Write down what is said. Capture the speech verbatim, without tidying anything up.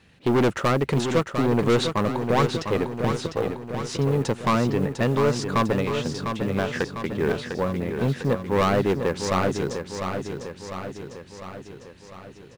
He would have tried to construct the universe on a quantitative principle, seeming to find in endless combinations of geometric figures or in the infinite variety of their sizes.